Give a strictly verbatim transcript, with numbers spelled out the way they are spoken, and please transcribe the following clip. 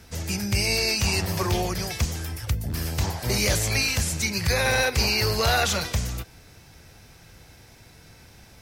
имеет броню. Если с деньгами лажа,